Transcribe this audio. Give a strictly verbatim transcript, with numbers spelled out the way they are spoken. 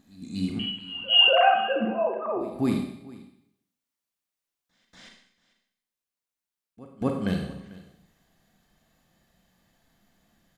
im,ปุยบทหนึ่ง